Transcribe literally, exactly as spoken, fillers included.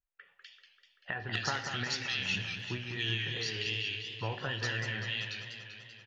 As an approximation, we use a multivariate